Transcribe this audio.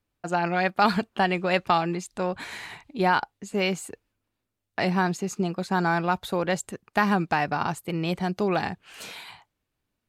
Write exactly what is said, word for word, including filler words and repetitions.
tasa-arvo epä, tai niin kuin epäonnistuu. Ja siis ihan siis niin kuin sanoin lapsuudesta tähän päivään asti, niitähän tulee.